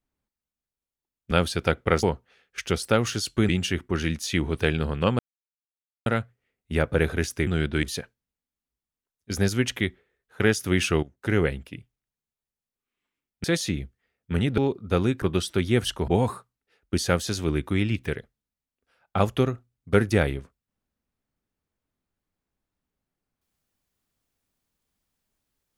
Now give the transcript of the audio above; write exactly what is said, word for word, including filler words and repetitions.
Нався так празно, що, ставши спиною інших пожильців готельного номера, я перехрестиною доївся. З незвички хрест вийшов кривенький. В сесії мені дали про Достоєвського «Бог» писався з великої літери. Автор – Бердяєв.